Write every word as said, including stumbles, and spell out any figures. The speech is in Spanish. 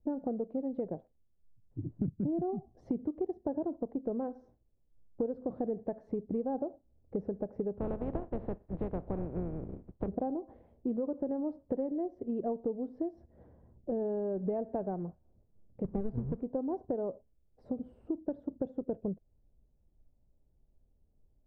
No, cuando quieran llegar. Pero si tú quieres pagar un poquito más, puedes coger el taxi privado, que es el taxi de toda la vida, ese llega con, um, temprano, y luego tenemos trenes y autobuses uh, de alta gama, que pagas un poquito más, pero son súper, súper, súper puntuales.